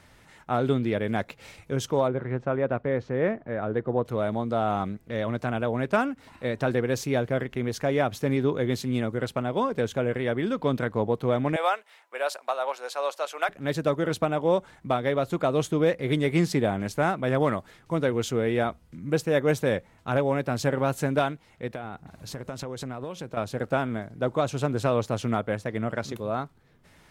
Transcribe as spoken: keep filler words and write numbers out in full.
Aldundiarenak. Eusko Alderdi Jeltzalea eta P S E aldeko botoa emonda e, honetan Aragonetan, e, talde berezia Elkarrekin Bizkaia abstenidu egin zinen okerrezpanago, eta Euskal Herria Bildu kontrako botoa emoneban, beraz, badagoz desadostasunak, naiz eta okerrezpanago, ba, gai batzuk adostu be egin egin ziran, ez da? Baina, bueno, konta iguzu, eia, besteak beste, Arago honetan zer batzen dan, eta zertan zau esan ados, eta zertan dauka zuzan desadostasuna, pero ez dakin horraziko da.